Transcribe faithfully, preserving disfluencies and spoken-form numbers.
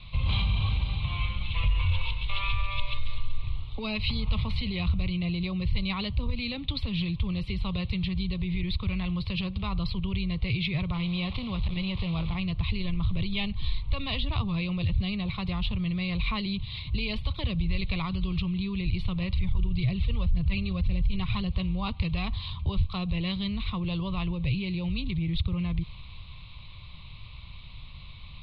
وفي تفاصيل أخبارنا لليوم الثاني على التوالي، لم تسجل تونس إصابات جديدة بفيروس كورونا المستجد بعد صدور نتائج أربعمائة وثمانية وأربعين تحليلا مخبريا تم إجراؤها يوم الاثنين الحادي عشر من مايو الحالي، ليستقر بذلك العدد الجملي للإصابات في حدود ألف واثنين وثلاثين حالة مؤكدة وفق بلاغ حول الوضع الوبائي اليومي لفيروس كورونا.